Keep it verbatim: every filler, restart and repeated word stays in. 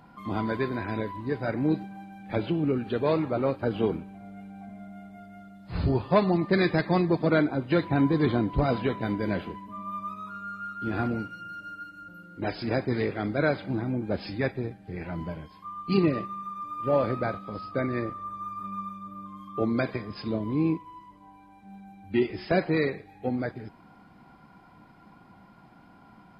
محمد بن حنفیه فرمود تزول الجبال ولا تزول. کوه‌ها ممکنه تکان بخورن از جا کنده بشن، تو از جا کنده نشد. این همون نصیحت پیغمبر است، اون همون وصیت پیغمبر است. اینه راه برخاستن امت اسلامی، بعثت امت